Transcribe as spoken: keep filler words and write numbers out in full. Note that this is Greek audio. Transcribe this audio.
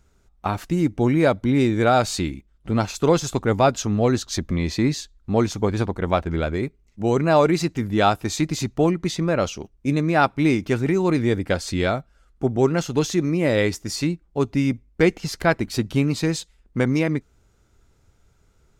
Αυτή η πολύ απλή δράση του να στρώσεις το κρεβάτι σου μόλις ξυπνήσεις, μόλις σηκωθείς από το κρεβάτι δηλαδή, μπορεί να ορίσει τη διάθεση της υπόλοιπης ημέρας σου. Είναι μια απλή και γρήγορη διαδικασία που μπορεί να σου δώσει μια αίσθηση ότι πέτυχες κάτι, ξεκίνησες με μια μικρή.